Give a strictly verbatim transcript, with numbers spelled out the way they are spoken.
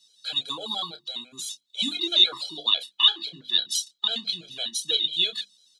gonna go along with things. You can do that your whole life. I'm convinced. I'm convinced that you